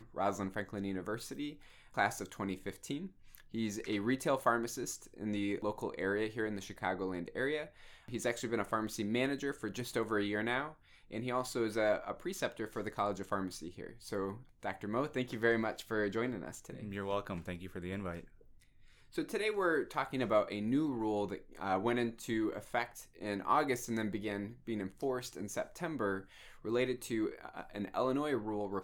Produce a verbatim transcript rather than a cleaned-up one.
Rosalind Franklin University, class of twenty fifteen. He's a retail pharmacist in the local area here in the Chicagoland area. He's actually been a pharmacy manager for just over a year now, and he also is a, a preceptor for the College of Pharmacy here. So, Doctor Moe, thank you very much for joining us today. You're welcome. Thank you for the invite. So today we're talking about a new rule that uh, went into effect in August and then began being enforced in September related to uh, an Illinois rule